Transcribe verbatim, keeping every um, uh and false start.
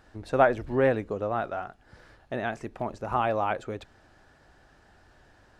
So that is really good, I like that. And it actually points the highlights where to